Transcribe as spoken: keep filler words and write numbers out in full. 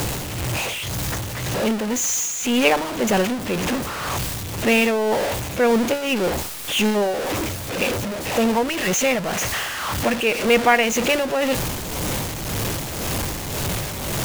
Entonces sí llegamos a pensar al respecto, pero, pero te digo, yo eh, tengo mis reservas, porque me parece que no puede ser